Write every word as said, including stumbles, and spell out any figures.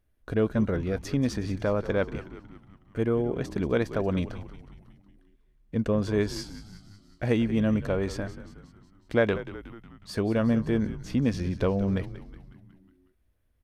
Creo que en realidad sí necesitaba terapia, pero este lugar está bonito. Entonces, ahí vino a mi cabeza, claro, seguramente sí necesitaba un